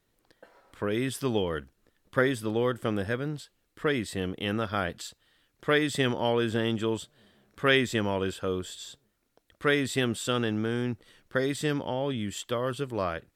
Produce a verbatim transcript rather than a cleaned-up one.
Praise the Lord. Praise the Lord from the heavens. Praise him in the heights. Praise him, all his angels. Praise him, all his hosts. Praise him, sun and moon. Praise him, all you stars of light.